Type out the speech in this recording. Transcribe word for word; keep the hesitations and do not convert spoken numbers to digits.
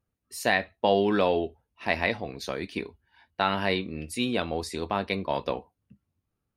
石埔路係喺洪水橋，但係唔知有冇小巴經嗰度